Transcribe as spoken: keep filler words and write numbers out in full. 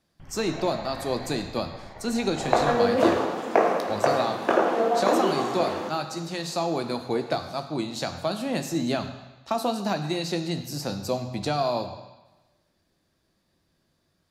这一段，那做这一段，这是一个全新的买点，往上拉，小涨了一段。那今天稍微的回档，那不影响。凡轩也是一样，它算是台积电先进制程中比较